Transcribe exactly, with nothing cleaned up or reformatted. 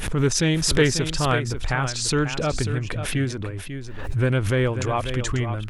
For the same space of time the past surged up in him confusedly. Then a veil dropped between them.